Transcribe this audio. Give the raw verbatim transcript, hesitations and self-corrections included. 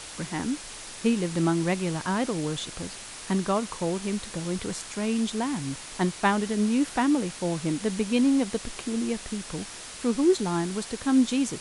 Abraham, he lived among regular idol worshippers, and God called him to go into a strange land and founded a new family for him, the beginning of the peculiar people through whose line was to come Jesus,